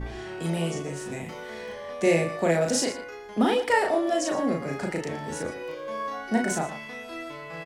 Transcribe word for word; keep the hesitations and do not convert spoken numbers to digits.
イメージですね。でこれ私毎回同じ音楽かけてるんですよ。なんかさ